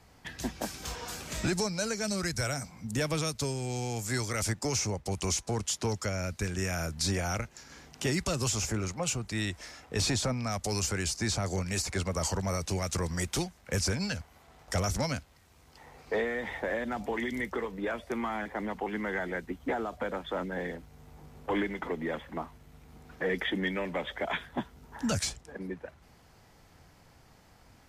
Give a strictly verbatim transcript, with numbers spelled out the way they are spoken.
Λοιπόν, έλεγα νωρίτερα, διάβαζα το βιογραφικό σου από το sportstoka τελεία gr και είπα εδώ στους φίλους μας ότι εσύ σαν ποδοσφαιριστής αγωνίστηκες με τα χρώματα του Ατρομήτου, έτσι δεν είναι? Καλά θυμάμαι? Ε, ένα πολύ μικρό διάστημα, είχα μια πολύ μεγάλη ατυχία, αλλά πέρασαν ε, πολύ μικρό διάστημα. Έξι μηνών βασικά. Εντάξει. Δεν ήταν.